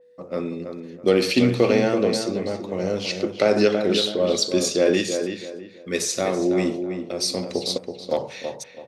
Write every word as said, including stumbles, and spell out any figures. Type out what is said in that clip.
Hem, dans les films coréens, dans le cinéma coréen, je peux pas dire que je sois un spécialiste, mais ça oui, à cent pour cent.